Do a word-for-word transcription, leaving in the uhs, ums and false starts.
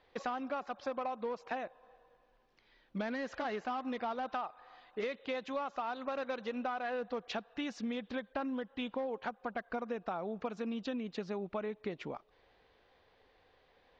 किसान का सबसे बड़ा दोस्त है। मैंने इसका हिसाब निकाला था, एक केचुआ साल भर अगर जिंदा रहे तो छत्तीस मीट्रिक टन मिट्टी को उठक पटक कर देता है, ऊपर से नीचे, नीचे से ऊपर, एक केचुआ।